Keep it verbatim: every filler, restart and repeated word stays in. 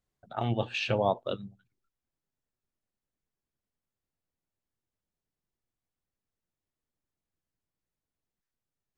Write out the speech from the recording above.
أنظف الشواطئ.